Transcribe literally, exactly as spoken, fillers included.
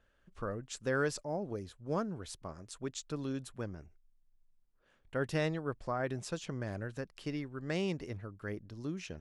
approach, there is always one response which deludes women. D'Artagnan replied in such a manner that Kitty remained in her great delusion.